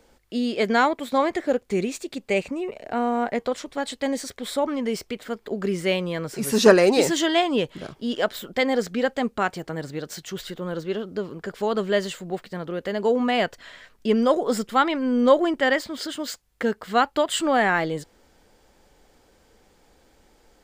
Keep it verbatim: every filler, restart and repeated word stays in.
И една от основните характеристики техни а, е точно това, че те не са способни да изпитват огризения на съвестта. И съжаление. И съжаление. Да. И абс... те не разбират емпатията, не разбират съчувствието, не разбират да... какво е да влезеш в обувките на другия. Те не го умеят. И е много... затова ми е много интересно всъщност каква точно е Айлин.